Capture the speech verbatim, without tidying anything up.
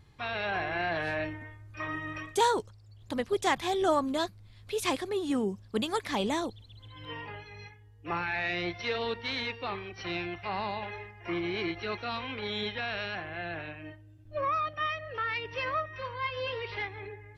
เจ้าทำไมพูดจาแท้โลมนักพี่ชายเขาไม่อยู่วันนี้งดขายเหล้า买酒的风情好啤酒更迷人我们买酒做一身